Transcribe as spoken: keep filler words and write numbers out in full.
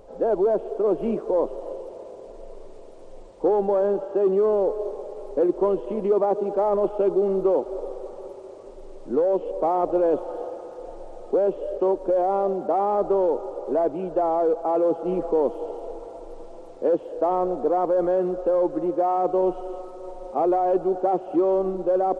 de vuestros hijos, como enseñó el Concilio Vaticano segundo, los padres, puesto que han dado la vida a, a los hijos, están gravemente obligados a la educación de la